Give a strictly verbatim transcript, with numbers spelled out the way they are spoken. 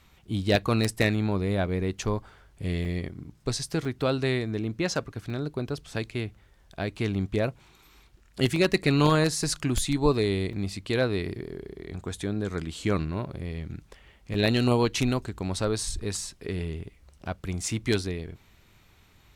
y ya con este ánimo de haber hecho eh, pues este ritual de, de limpieza, porque al final de cuentas pues hay que, hay que limpiar. Y fíjate que no es exclusivo de, ni siquiera de, en cuestión de religión, ¿no? Eh, el Año Nuevo Chino, que como sabes es eh, a principios de,